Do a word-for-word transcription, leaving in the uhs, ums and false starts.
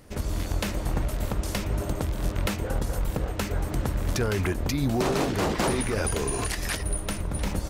Time to de-worm the Big Apple.